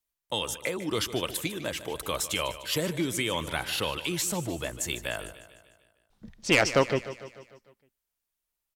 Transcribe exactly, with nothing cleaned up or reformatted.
Az Eurosport filmes podcastja Sergőzi Andrással és Szabó Bencével. Sziasztok!